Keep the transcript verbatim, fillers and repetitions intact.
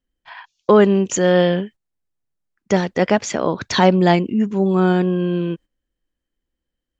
Und äh, da, da gab es ja auch Timeline-Übungen